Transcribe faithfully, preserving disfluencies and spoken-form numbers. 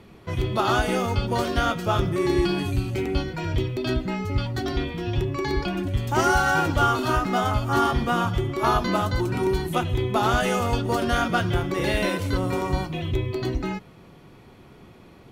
bayo bona pambele hamba hamba hamba hamba kuluva bayo bona banamehlo